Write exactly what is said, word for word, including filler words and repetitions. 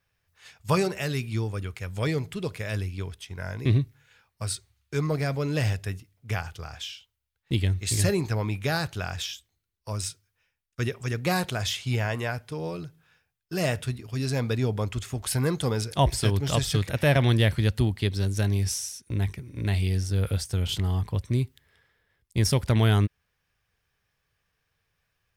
Vajon elég jó vagyok-e? Vajon tudok-e elég jót csinálni? Uh-huh. Az önmagában lehet egy gátlás. Igen. És igen. Szerintem ami gátlás, az, vagy, vagy a gátlás hiányától lehet, hogy, hogy az ember jobban tud fókuszálni. Nem tudom, ez... Abszolút, abszolút. Csak... Hát erre mondják, hogy a túlképzett zenésznek nehéz ösztönösen alkotni. Én szoktam olyan